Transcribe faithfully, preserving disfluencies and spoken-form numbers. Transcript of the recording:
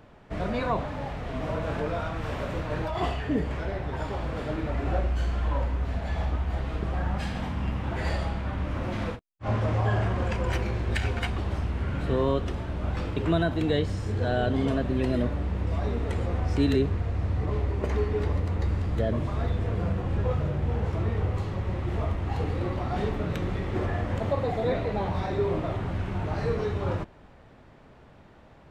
Carnero. So, tikman natin guys. Uh, ano muna natin yung ano, sili. Yan.